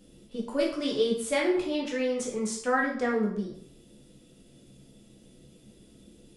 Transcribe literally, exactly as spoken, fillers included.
He quickly ate seven tangerines and started down the beat.